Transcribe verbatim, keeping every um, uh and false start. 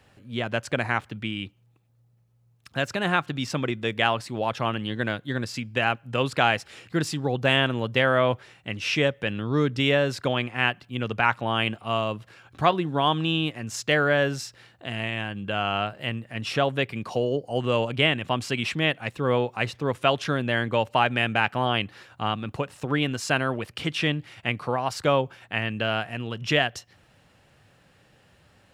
yeah, that's going to have to be that's going to have to be somebody the Galaxy watch on, and you're gonna you're gonna see that those guys. You're gonna see Roldan and Ladero and Ship and Ruidíaz going at you know the back line of probably Romney and Steres and uh, and and Shelvik and Cole. Although again, if I'm Siggy Schmidt, I throw I throw Felcher in there and go five man back line um, and put three in the center with Kitchen and Carrasco and uh, and Leggett.